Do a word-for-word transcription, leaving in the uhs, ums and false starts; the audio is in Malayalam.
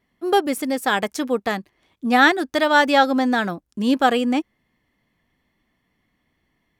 കുടുംബ ബിസിനസ്സ് അടച്ചുപൂട്ടാൻ ഞാൻ ഉത്തരവാദിയാകുമെന്നാണോ നീ പറയുന്നേ?